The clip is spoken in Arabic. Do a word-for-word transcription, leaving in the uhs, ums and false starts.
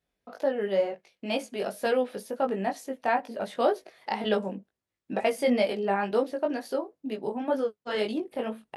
أكتر ناس بيأثّروا في الثقة بالنفس بتاعة الأشخاص أهلهم، باحس إن اللي عندهم ثقة بنفسهم بيبقوا هُم صغيّرين كانوا ف